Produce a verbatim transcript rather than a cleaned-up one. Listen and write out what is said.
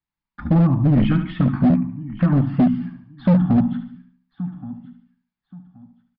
trois rue Jacques Chapoux, quarante-six, cent trente,